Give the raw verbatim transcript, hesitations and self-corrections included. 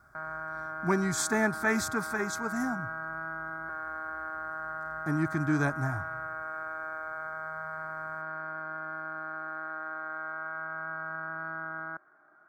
when you stand face to face with Him. And you can do that now.